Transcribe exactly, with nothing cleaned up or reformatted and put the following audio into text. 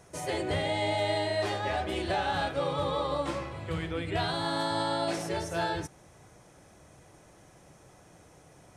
tenerte a mi lado, que hoy doy gracias al